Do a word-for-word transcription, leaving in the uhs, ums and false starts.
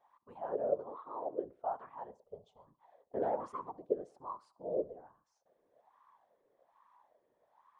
We had our little home, and Father had his pension, and I was able to get a small school near us.